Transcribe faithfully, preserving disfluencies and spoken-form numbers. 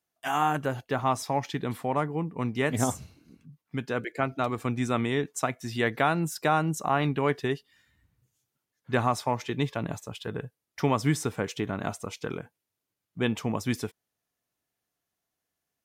ja, der, der H S V steht im Vordergrund und jetzt ja. mit der Bekanntnahme von dieser Mail zeigt sich ja ganz, ganz eindeutig, der H S V steht nicht an erster Stelle. Thomas Wüstefeld steht an erster Stelle. Wenn Thomas Wüstefeld